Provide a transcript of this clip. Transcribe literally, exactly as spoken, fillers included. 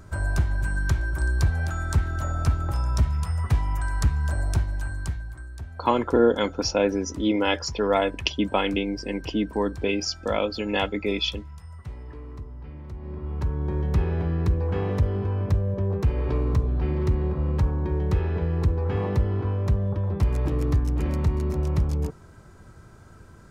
Konqueror emphasizes Emacs-derived key bindings and keyboard-based browser navigation.